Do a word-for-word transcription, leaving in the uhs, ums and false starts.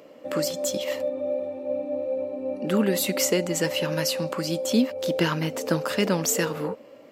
positif. D'où le succès des affirmations positives qui permettent d'ancrer dans le cerveau